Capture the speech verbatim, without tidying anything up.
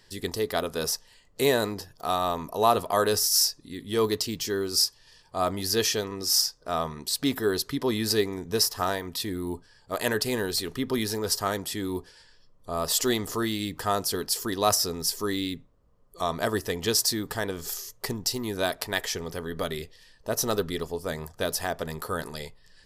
you can take out of this. And um, a lot of artists, yoga teachers, uh, musicians, um, speakers, people using this time to, uh, entertainers, you know, people using this time to uh, stream free concerts, free lessons, free um, everything, just to kind of continue that connection with everybody. That's another beautiful thing that's happening currently.